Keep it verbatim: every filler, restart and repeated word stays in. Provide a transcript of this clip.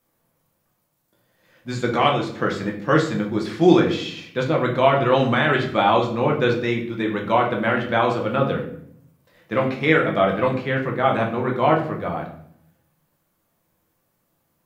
This is the godless person, a person who is foolish, does not regard their own marriage vows, nor does they, do they regard the marriage vows of another. They don't care about it. They don't care for God. They have no regard for God.